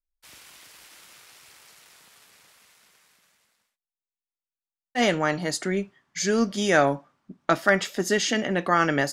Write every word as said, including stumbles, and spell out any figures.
Today in wine history, Jules Guyot, a French physician and agronomist,